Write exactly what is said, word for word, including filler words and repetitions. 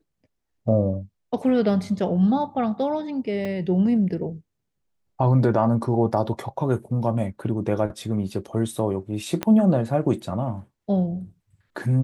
어. 아, 그래요. 난 진짜 엄마 아빠랑 떨어진 게 너무 힘들어. 아, 근데 나는 그거 나도 격하게 공감해. 그리고 내가 지금 이제 벌써 여기 십오 년을 살고 있잖아. 어,